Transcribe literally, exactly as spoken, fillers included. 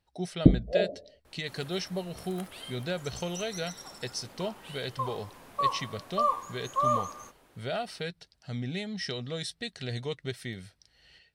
קל"ט, כי הקדוש ברוך הוא יודע בכל רגע את צאתו ואת בואו, את שיבתו ואת קומו, ואף את המילים שעוד לא הספיק להגות בפיו.